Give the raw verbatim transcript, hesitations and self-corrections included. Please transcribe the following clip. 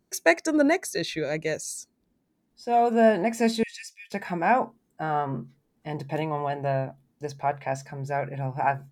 expect in the next issue, I guess? So the next issue is just about to come out, um, and depending on when the this podcast comes out, it'll have